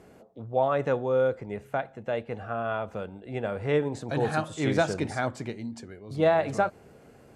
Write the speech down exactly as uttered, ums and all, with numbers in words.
why they work and the effect that they can have, and you know, hearing some court substitutions. He was asking how to get into it, wasn't he? Yeah, exactly.